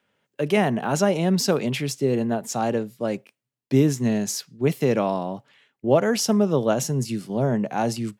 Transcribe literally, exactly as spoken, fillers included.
again, as I am so interested in that side of like business with it all, what are some of the lessons you've learned as you've